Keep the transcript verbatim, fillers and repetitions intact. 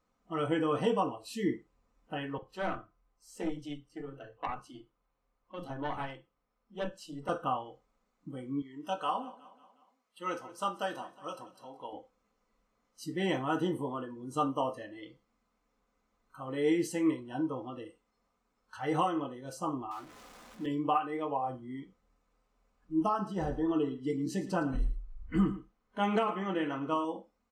我哋去到希伯來書第六章四節至到第八節，個題目係一次得救，永遠得救。請我哋同心低頭，我哋同禱告。慈悲仁愛嘅天父，我哋滿心多謝你，求你聖靈引導我哋，啟開我哋嘅心眼，明白你嘅話語，唔單止係俾我哋認識真理，更加俾我哋能夠